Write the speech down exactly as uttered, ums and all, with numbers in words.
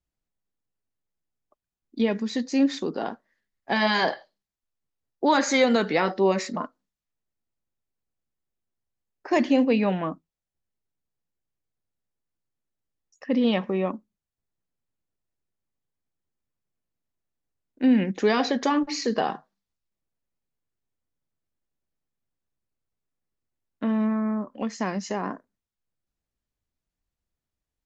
也不是金属的，呃，卧室用的比较多是吗？客厅会用吗？客厅也会用。嗯，主要是装饰的。嗯，我想一下，